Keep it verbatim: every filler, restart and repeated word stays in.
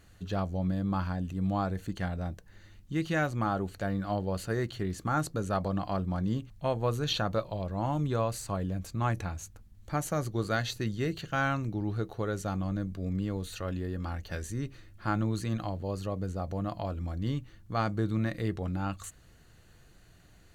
جوامع محلی معرفی کردند. یکی از معروف‌ترین آوازهای کریسمس به زبان آلمانی آواز شب آرام یا سایلنت نایت است. پس از گذشت یک قرن گروه کور زنان بومی استرالیای مرکزی هنوز این آواز را به زبان آلمانی و بدون عیب و نقص